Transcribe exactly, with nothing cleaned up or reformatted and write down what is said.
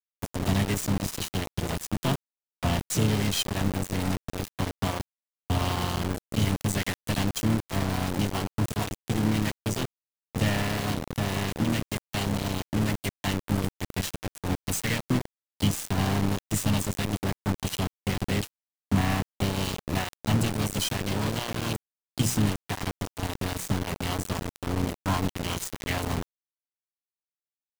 ebben egészen biztos következetszete. A cél és rendezvény, hogy ilyen közeget teremtsünk, nyilván kontrollált körülmények között, de, de mindenképpen, mindenképpen kommunikálásra fogunk beszélgetni, hiszen, hiszen ez az egyik legfontosabb kérdés, mert, mert nemzetgazdasági oldalról iszonyat károkat lehet szenvedni azzal, hogy van Magyarország ellen